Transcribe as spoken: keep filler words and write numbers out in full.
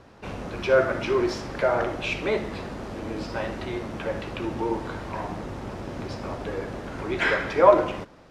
The German jurist Carl Schmitt, in his nineteen twenty-two book on, on the political theology,